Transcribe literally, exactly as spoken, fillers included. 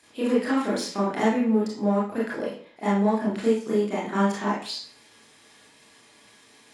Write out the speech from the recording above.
He recovers from every mood more quickly and more completely than other types.